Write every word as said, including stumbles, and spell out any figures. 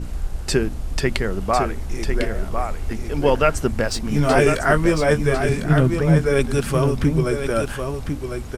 to take care of the body. To take exactly. care of the body. Exactly. Well, that's the best meat. You know, I, I realize that. I realize that it's good for other people like that. For other people like that.